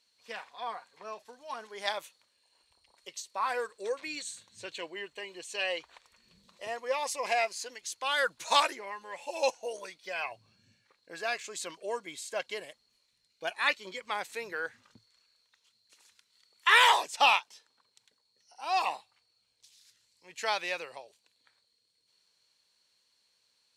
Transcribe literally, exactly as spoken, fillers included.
Yeah, all right. Well, for one, we have expired Orbeez. Such a weird thing to say. And we also have some expired body armor. Holy cow. There's actually some Orbeez stuck in it. But I can get my finger. Ow, it's hot. Oh. Let me try the other hole.